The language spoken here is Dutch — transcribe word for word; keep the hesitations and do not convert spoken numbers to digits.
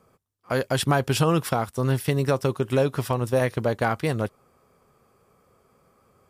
als je mij persoonlijk vraagt, dan vind ik dat ook het leuke van het werken bij K P N. Dat